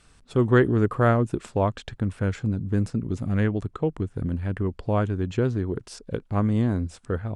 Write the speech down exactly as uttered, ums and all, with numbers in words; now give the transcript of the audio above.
So great were the crowds that flocked to confession that Vincent was unable to cope with them and had to apply to the Jesuits at Amiens for help.